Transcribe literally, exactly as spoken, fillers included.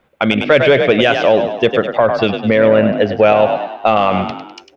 I mean, Frederick, but yes, all different parts of Maryland as well. Um,